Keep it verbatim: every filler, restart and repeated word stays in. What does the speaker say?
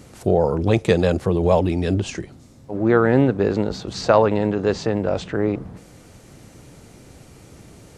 for Lincoln and for the welding industry. We're in the business of selling into this industry.